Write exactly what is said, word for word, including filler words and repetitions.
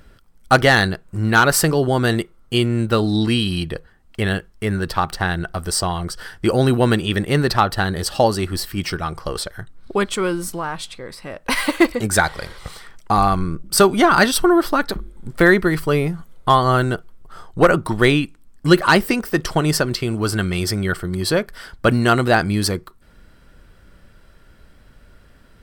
Again, not a single woman in the lead in a, in the top ten of the songs. The only woman even in the top ten is Halsey, who's featured on Closer. Which was last year's hit. Exactly. Um, so, yeah, I just want to reflect very briefly on what a great... Like, I think that twenty seventeen was an amazing year for music, but none of that music